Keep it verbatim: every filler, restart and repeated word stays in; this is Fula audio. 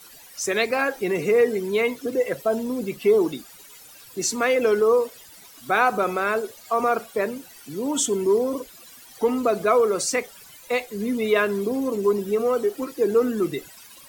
Sénégal ina heewi ñeeñɗuɓe e fannuuji keewɗi. Ismaïla Lo, Baaba Maal, Omar Pène, Youssou Ndour, Kumba Gawlo Seck e Wiwiane Ndour ngoni yimooɓe ɓurɓe lollude.